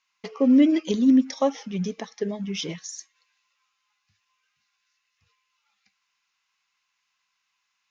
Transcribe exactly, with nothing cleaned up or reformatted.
La commune est limitrophe du département du Gers.